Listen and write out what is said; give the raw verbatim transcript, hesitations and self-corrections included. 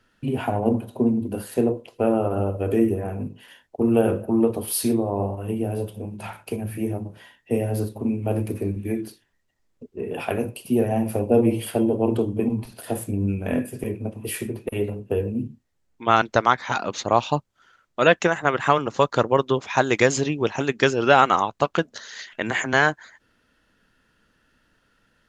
في حمامات بتكون متدخلة بطريقة غبية يعني. كل كل تفصيلة هي عايزة تكون متحكمة فيها، هي عايزة تكون ملكة البيت. حاجات كتير يعني، فده بيخلي برضه البنت تخاف من فكرة إنها تعيش في بيت عيلة، فاهمني؟ ما انت معاك حق بصراحة، ولكن احنا بنحاول نفكر برضو في حل جذري، والحل الجذري ده انا اعتقد ان احنا